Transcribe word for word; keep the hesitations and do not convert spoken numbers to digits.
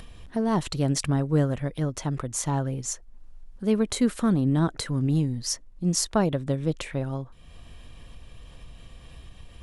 I laughed against my will at her ill-tempered sallies. They were too funny not to amuse, in spite of their vitriol.